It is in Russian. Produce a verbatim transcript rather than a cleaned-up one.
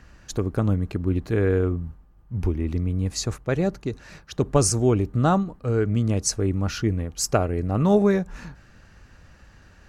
что в экономике будет э, более или менее все в порядке, что позволит нам э, менять свои машины старые на новые,